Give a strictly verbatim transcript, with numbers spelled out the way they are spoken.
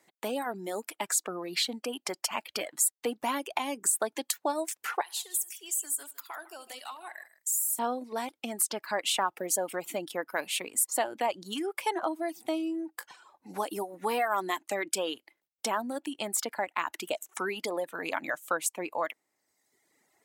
They are milk expiration date detectives. They bag eggs like the twelve precious pieces of cargo they are. So let Instacart shoppers overthink your groceries so that you can overthink what you'll wear on that third date. Download the Instacart app to get free delivery on your first three orders.